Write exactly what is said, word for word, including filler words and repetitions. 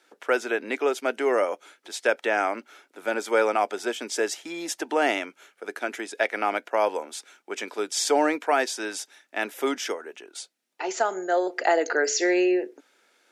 President Nicolas Maduro to step down. The Venezuelan opposition says he's to blame for the country's economic problems, which include soaring prices and food shortages. I saw milk at a grocery